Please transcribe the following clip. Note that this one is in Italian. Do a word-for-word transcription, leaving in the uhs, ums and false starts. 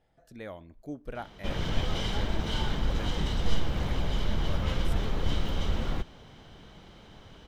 Leon, Cupra R.